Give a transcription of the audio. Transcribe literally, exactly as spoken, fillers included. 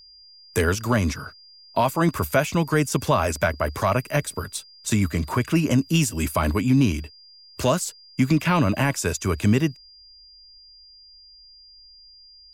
There's Grainger, offering professional-grade supplies backed by product experts so you can quickly and easily find what you need. Plus, you can count on access to a committed